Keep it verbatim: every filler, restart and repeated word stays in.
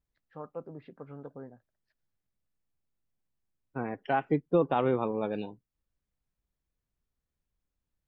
শহরটা তো বেশি পছন্দ করি না। হ্যাঁ, ট্রাফিক তো কারোই ভালো লাগে না।